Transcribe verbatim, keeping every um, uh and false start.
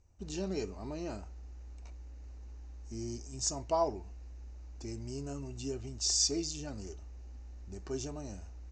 Rio de Janeiro, amanhã. E em São Paulo, termina no dia vinte e seis de janeiro, depois de amanhã.